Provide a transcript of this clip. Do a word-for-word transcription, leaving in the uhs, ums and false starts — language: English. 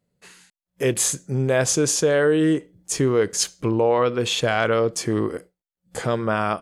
it's necessary to explore the shadow, to come out